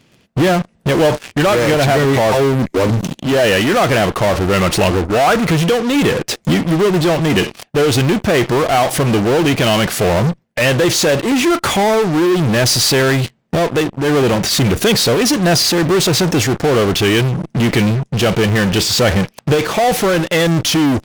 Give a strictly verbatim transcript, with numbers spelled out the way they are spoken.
Yeah. Yeah, well, you're not yeah, going to have a car. Yeah, yeah, you're not going to have a car for very much longer. Why? Because you don't need it. You, you really don't need it. There's a new paper out from the World Economic Forum, and they've said, is your car really necessary? Well, they, they really don't seem to think so. Is it necessary? Bruce, I sent this report over to you. You can jump in here in just a second. They call for an end to